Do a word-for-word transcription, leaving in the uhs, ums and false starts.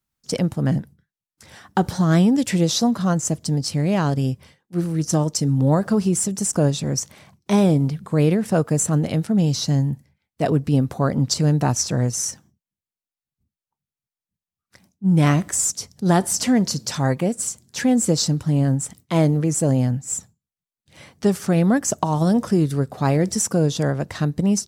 to implement. Applying the traditional concept of materiality will result in more cohesive disclosures and greater focus on the information that would be important to investors. Next, let's turn to targets, transition plans, and resilience. The frameworks all include required disclosure of a company's